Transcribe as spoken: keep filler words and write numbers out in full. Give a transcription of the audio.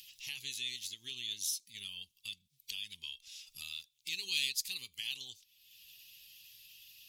half his age that really is, you know, a dynamo. Uh, in a way, it's kind of a battle